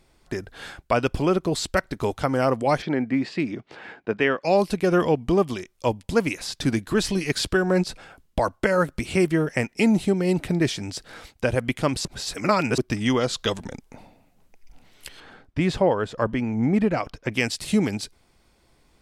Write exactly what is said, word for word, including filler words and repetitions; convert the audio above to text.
by the political spectacle coming out of Washington, D C, that they are altogether obliv- oblivious to the grisly experiments, barbaric behavior, and inhumane conditions that have become synonymous with the U S government. These horrors are being meted out against humans